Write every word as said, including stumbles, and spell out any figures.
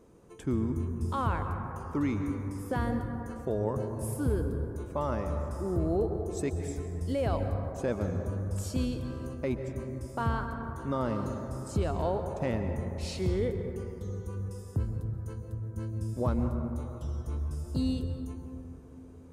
two, 二 three, 三 four, 四 five, 五 six, 六 seven, 七 eight, 八 nine, 九 ten, 十 one, 一